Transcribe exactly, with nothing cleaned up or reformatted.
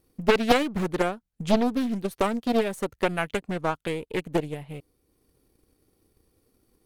دریائے بھدرا جنوبی ہندوستان کی ریاست کرناٹک میں واقع ایک دریا ہے۔